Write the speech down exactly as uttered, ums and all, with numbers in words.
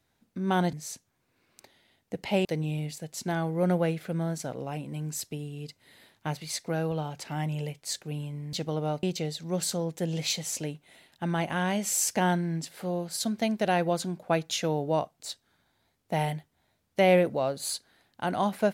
manage the pace of the news that's now run away from us at lightning speed as we scroll our tiny lit screens. About pages rustled deliciously, and my eyes scanned for something that I wasn't quite sure what. Then, there it was, an offer